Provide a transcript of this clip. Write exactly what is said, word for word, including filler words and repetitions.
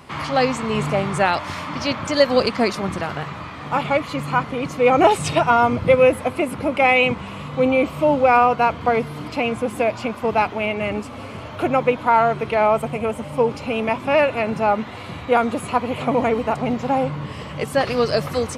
Closing these games out, did you deliver what your coach wanted out there? I hope she's happy, to be honest. Um, it was a physical game. We knew full well that both teams were searching for that win and could not be prouder of the girls. I think it was a full team effort, and um, yeah, I'm just happy to come away with that win today. It certainly was a full team.